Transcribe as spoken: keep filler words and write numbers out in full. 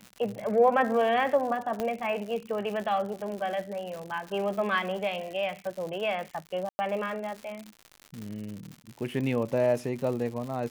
इत, वो मत बोलना, तुम बस अपने साइड की स्टोरी बताओ कि तुम गलत नहीं हो, बाकी वो तो मान ही जाएंगे, ऐसा थोड़ी है सबके घर वाले मान जाते हैं। हम्म, कुछ नहीं होता है ऐसे ही, कल देखो ना।